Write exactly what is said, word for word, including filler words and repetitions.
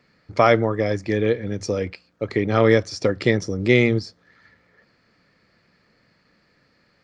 five more guys get it, and it's like, okay, now we have to start canceling games.